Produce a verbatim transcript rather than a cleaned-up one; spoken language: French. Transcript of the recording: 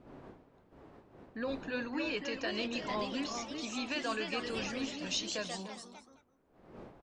L'oncle Louis était un émigrant russe qui vivait dans le ghetto juif de Chicago.